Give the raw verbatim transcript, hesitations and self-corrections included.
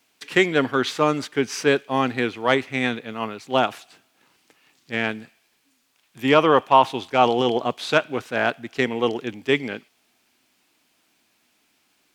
kingdom, her sons could sit on his right hand and on his left. And the other apostles got a little upset with that, became a little indignant.